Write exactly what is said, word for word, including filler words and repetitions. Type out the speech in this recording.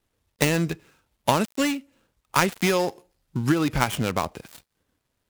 And honestly, I feel really passionate about this.